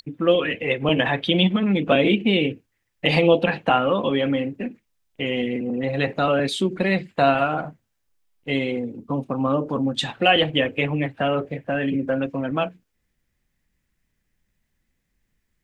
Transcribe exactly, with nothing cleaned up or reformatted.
ejemplo, eh, eh, bueno, es aquí mismo en mi país y es en otro estado, obviamente. Eh, es el estado de Sucre, está eh, conformado por muchas playas, ya que es un estado que está delimitando con el mar.